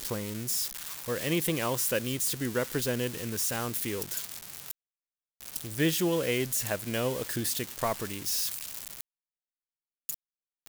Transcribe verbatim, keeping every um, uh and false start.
planes, or anything else that needs to be represented in the sound field. Visual aids have no acoustic properties.